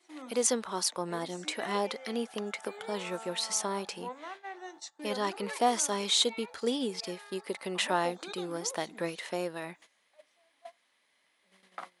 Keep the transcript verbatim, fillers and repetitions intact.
It is impossible, madam, to add anything to the pleasure of your society. Yet I confess I should be pleased if you could contrive to do us that great favor.